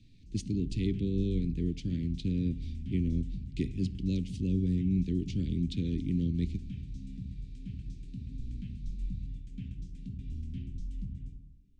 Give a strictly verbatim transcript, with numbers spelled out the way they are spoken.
this little table, and they were trying to, you know, get his blood flowing. They were trying to, you know, make it